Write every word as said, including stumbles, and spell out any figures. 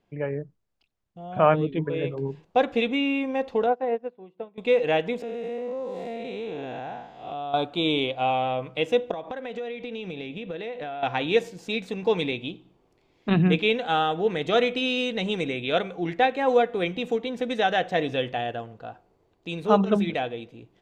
मिल गया ये, हाँ भाई सहानुभूति वो मिल गई एक, लोगों को। पर फिर भी मैं थोड़ा सा ऐसे सोचता हूँ क्योंकि राजीव सर आ, कि आ, ऐसे प्रॉपर मेजोरिटी नहीं मिलेगी, भले हाईएस्ट सीट्स उनको मिलेगी, हम्म। लेकिन आ, वो मेजोरिटी नहीं मिलेगी। और उल्टा क्या हुआ, ट्वेंटी फोर्टीन से भी ज़्यादा अच्छा रिजल्ट आया था उनका, तीन सौ हाँ ऊपर मतलब, सीट आ गई थी।